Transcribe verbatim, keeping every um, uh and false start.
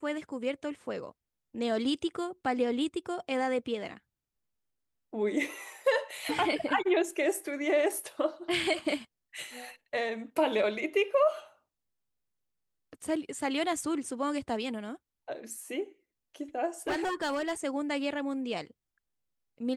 fue descubierto el fuego? Neolítico, paleolítico, edad de piedra. Uy, hace años que estudié esto. Eh, ¿Paleolítico? Sal- salió en azul, supongo que está bien, ¿o no? Uh, sí, quizás. ¿Cuándo acabó la Segunda Guerra Mundial?